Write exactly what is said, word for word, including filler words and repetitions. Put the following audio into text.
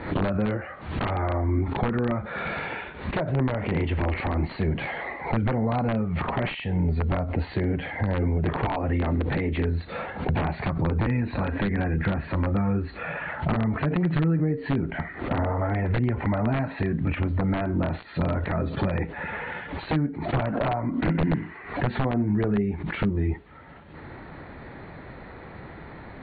leather um, Corduroy Captain America Age of Ultron suit. There's been a lot of questions about the suit and the quality on the pages the past couple of days, so I figured I'd address some of those, because um, I think it's a really great suit. Um, I made a video for my last suit, which was the Manless uh, cosplay suit, but um, this one really, truly